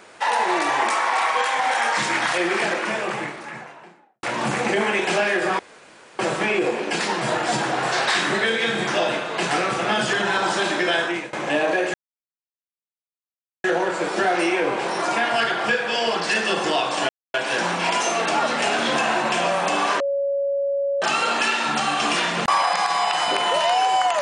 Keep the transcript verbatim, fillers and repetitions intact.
Hey, we got a penalty. Too many players on the field. We're going to get them to play. I'm not sure that was such a good idea. Yeah, I bet your horse is proud of you. It's kind of like a pit bull and dental floss right there.